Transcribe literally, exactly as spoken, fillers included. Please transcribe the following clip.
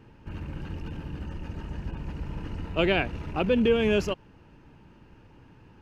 Okay, I've been doing this